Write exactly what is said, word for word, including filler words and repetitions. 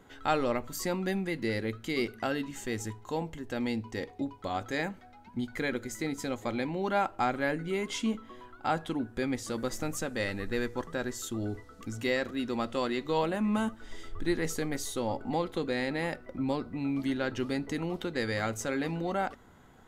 Allora, possiamo ben vedere che ha le difese completamente uppate. Mi credo che stia iniziando a fare le mura. A re al dieci. Ha truppe messo abbastanza bene. Deve portare su sgherri, domatori e golem. Per il resto è messo molto bene. Mol un villaggio ben tenuto. Deve alzare le mura.